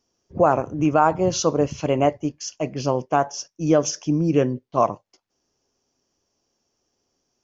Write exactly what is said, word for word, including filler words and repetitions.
Quart, divague sobre frenètics exaltats i els qui miren tort.